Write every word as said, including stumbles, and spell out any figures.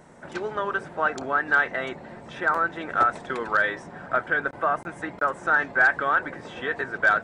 You will notice Flight one ninety-eight challenging us to a race. I've turned the fasten seatbelt sign back on because shit is about